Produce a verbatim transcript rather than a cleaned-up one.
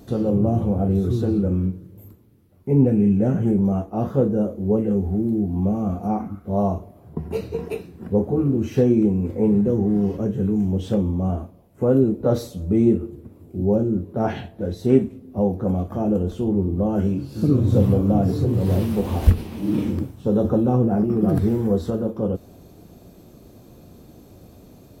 sallallahu alaihi wasallam, inna lillahi ma akhadha wa lahu ma a'ta wa kullu shay'in indahu ajalun musamma faltasbir wal tahtasib atau kama qala Rasulullah sallallahu alaihi wasallam al-Bukhari. Sadaqallahul aliyyul azim wa sadaqa